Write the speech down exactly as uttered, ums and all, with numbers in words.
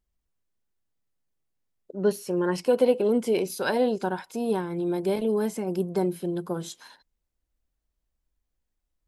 بُصّي، ما أنا عشان كده قُلت لِك إن أنتِ السؤال اللي طرحتيه يعني مجاله واسع جدًا في النقاش.